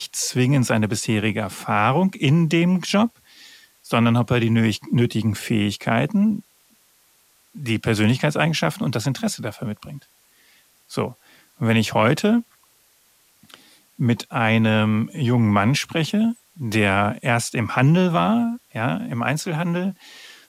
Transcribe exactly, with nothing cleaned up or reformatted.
nicht zwingend seine bisherige Erfahrung in dem Job, sondern ob er die nötigen Fähigkeiten, die Persönlichkeitseigenschaften und das Interesse dafür mitbringt. So, und wenn ich heute mit einem jungen Mann spreche, der erst im Handel war, ja, im Einzelhandel,